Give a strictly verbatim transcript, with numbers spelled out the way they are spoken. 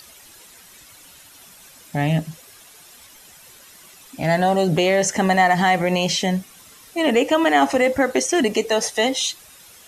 right? And I know those bears coming out of hibernation, you know, they coming out for their purpose too, to get those fish.